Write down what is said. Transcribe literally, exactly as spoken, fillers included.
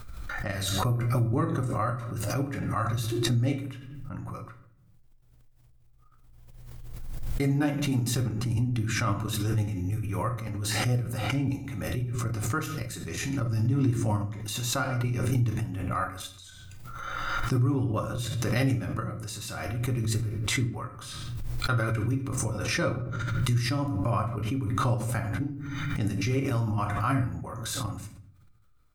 as, quote, a work of art without an artist to make it, unquote. In nineteen seventeen, Duchamp was living in New York and was head of the hanging committee for the first exhibition of the newly formed Society of Independent Artists. The rule was that any member of the society could exhibit two works. About a week before the show, Duchamp bought what he would call Fountain in the J L Mott Iron Works on